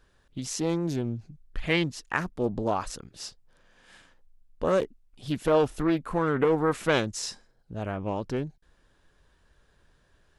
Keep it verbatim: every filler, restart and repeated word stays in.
He sings and paints apple blossoms. But he fell three-cornered over a fence that I vaulted.